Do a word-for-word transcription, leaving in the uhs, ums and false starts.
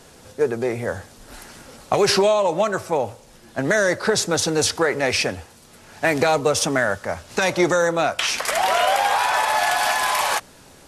Good to be here. I wish you all a wonderful and Merry Christmas in this great nation. And God bless America. Thank you very much.